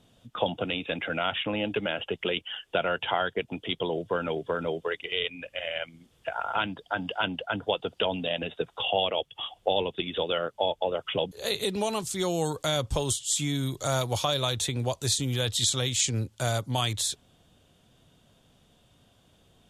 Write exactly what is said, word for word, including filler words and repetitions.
companies internationally and domestically that are targeting people over and over and over again. Um, and, and, and, and what they've done then is they've caught up all of these other uh, other clubs. In one of your uh, posts, you uh, were highlighting what this new legislation uh, might